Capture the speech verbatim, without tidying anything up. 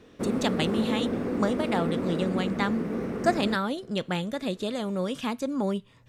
chín trăm bảy mươi hai mới bắt đầu được người dân quan tâm. Có thể nói, Nhật Bản có thể chế leo núi khá chín mùi,